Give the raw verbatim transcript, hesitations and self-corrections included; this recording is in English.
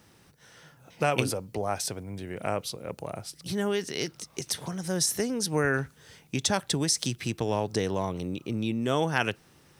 That was and, a blast of an interview. Absolutely a blast. You know, it's it, it's one of those things where you talk to whiskey people all day long, and and you know how to